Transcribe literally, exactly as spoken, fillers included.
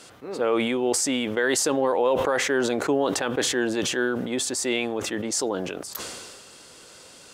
Mm. So you will see very similar oil pressures and coolant temperatures that you're used to seeing with your diesel engines.